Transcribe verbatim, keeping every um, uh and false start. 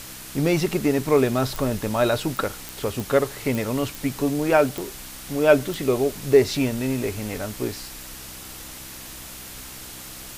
y me dice que tiene problemas con el tema del azúcar. Su azúcar genera unos picos muy altos, muy altos y luego descienden y le generan pues